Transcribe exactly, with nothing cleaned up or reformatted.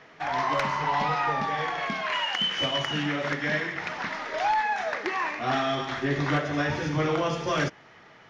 You guys tomorrow, okay? So I'll see you at the game. Um, yeah, congratulations, but it was close.